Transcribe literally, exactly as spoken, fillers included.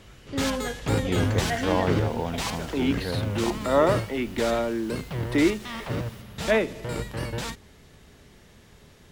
You can draw your own conclusion. X de un égale T. Hey!